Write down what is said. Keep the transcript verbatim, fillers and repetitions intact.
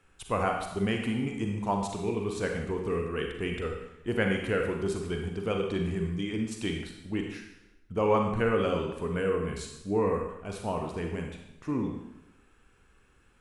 perhaps the making in Constable of a second or third-rate painter, if any careful discipline had developed in him the instincts which, though unparalleled for narrowness, were, as far as they went, true.